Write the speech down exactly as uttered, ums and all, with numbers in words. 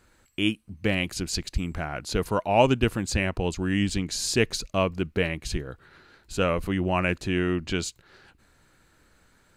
eight banks of sixteen pads. So for all the different samples, we're using six of the banks here. So if we wanted to just